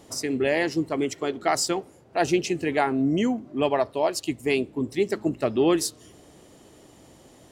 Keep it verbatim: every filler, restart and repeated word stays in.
Assembleia, juntamente com a educação, para a gente entregar mil laboratórios que vêm com trinta computadores,